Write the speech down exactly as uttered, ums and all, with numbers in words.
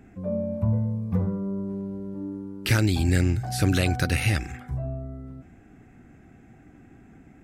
Kaninen som längtade hem.